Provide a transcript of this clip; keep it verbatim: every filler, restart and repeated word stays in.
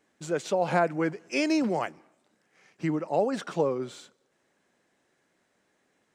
that Saul had with anyone, he would always close